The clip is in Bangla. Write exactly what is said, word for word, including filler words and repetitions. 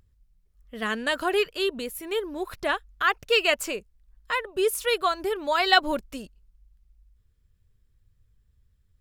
রান্নাঘরের এই বেসিনের মুখটা আটকে গেছে আর বিশ্রী গন্ধের ময়লা ভর্তি।